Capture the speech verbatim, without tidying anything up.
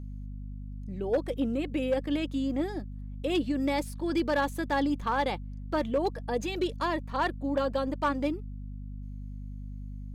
लोक इन्ने बेअकले की न? एह् यूनैस्को दी बरासत आह्‌ली थाह्‌र ऐ पर लोक अजें बी हर थाह्र कूड़ा गंद पांदे न।